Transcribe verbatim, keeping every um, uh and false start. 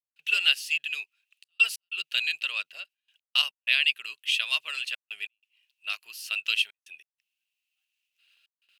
ఇంట్లో నా సీటును చాలాసార్లు తన్నిన తర్వాత ఆ ప్రయాణికుడు క్షమాపణలు చెప్పడం విని నాకు సంతోషం వేసింది.